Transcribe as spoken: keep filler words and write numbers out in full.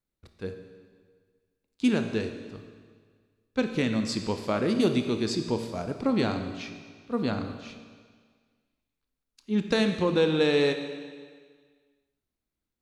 Chi l'ha detto? Perché non si può fare? Io dico che si può fare, proviamoci, proviamoci. Il tempo delle